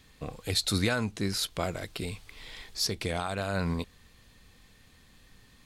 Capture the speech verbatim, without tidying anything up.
estudiantes para que se quedaran